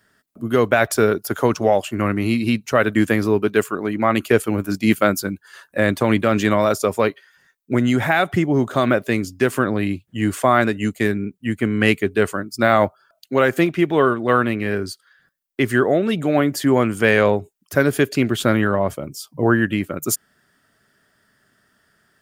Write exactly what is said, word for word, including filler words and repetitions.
we go back to to Coach Walsh. You know what I mean? He he tried to do things a little bit differently. Monty Kiffin with his defense and and Tony Dungy and all that stuff. Like when you have people who come at things differently, you find that you can you can make a difference. Now, what I think people are learning is if you're only going to unveil ten to fifteen percent of your offense or your defense,